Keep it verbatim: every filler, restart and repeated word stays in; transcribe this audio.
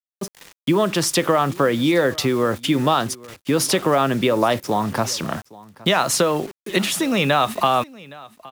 you won't just stick around for a year or two or a few months. You'll stick around and be a lifelong customer. Yeah, so interestingly enough, um,